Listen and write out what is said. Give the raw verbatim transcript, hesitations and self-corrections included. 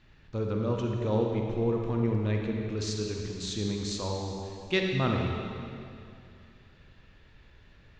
Though the melted gold be poured upon your naked, blistered and consuming soul, get money.